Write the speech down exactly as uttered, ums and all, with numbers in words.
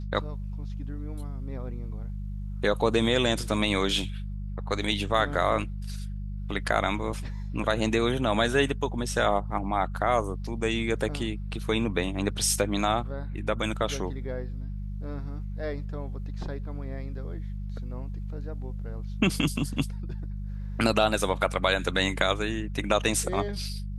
Eu... Só consegui dormir uma meia horinha agora. Eu acordei meio lento também hoje. Acordei meio devagar. Ah, Falei, caramba, não vai render hoje não. Mas aí depois eu comecei a arrumar a casa, tudo aí até ah, que, que foi indo bem. Ainda preciso terminar pra e dar banho no dar cachorro. aquele gás, né? Aham. É, então, eu vou ter que sair com a mulher ainda hoje. Senão tem que fazer a boa pra ela. Senão... Não dá, né? Só pra ficar trabalhando também em casa e tem que dar atenção. É,